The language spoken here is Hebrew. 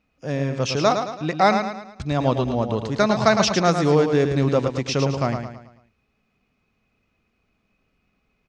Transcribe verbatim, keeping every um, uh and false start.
והשאלה, לאן פני המועדון מועדות? ואיתנו חיים אשכנזי, אוהד בני יהודה ותיק, שלום חיים.